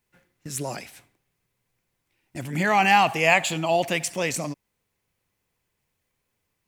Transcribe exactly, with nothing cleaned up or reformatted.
his life. And from here on out, the action all takes place on